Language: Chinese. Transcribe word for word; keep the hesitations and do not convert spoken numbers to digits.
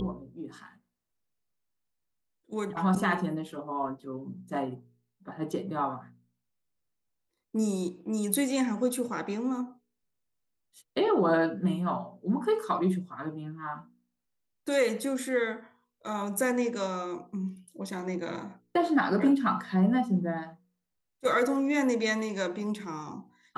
我们御寒。我然后夏天的时候就再把它剪掉吧。你你最近还会去滑冰吗？哎，我没有，我们可以考虑去滑个冰啊。对，就是呃，在那个嗯，我想那个，但是哪个冰场开呢？现在就儿童医院那边那个冰场，